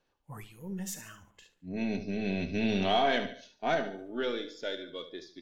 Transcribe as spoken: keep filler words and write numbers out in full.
or you'll miss out. Mm-hmm. I am I am really excited about this